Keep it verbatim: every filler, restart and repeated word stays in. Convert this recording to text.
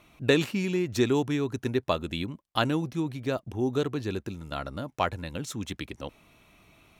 ഡൽഹിയിലെ ജലോപയോഗത്തിന്റെ പകുതിയും അനൗദ്യോഗിക ഭൂഗർഭജലത്തിൽ നിന്നാണെന്ന് പഠനങ്ങൾ സൂചിപ്പിക്കുന്നു.